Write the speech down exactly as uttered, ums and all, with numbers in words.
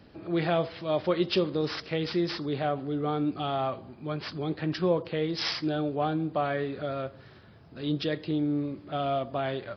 We have, uh, for each of those cases, we have, we run uh, one, one control case, then one by uh, injecting uh, by